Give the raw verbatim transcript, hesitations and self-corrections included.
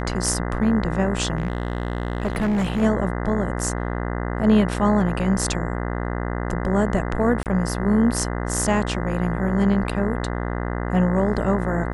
to supreme devotion had come the hail of bullets, and he had fallen against her, the blood that poured from his wounds saturating her linen coat and rolled over